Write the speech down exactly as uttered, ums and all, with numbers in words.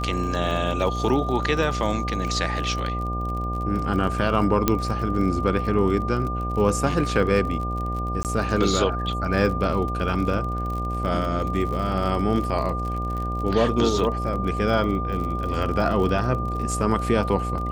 لكن لو خروج وكده فممكن الساحل شوية. انا فعلا برضو الساحل بالنسبة لي حلو جدا. هو الساحل شبابي، الساحل بالظبط حفلات بقى والكلام ده، فبيبقى ممتع اكتر. وبرضو بالظبط رحت قبل كده ال- ال- الغردقة ودهب، السمك فيها تحفة.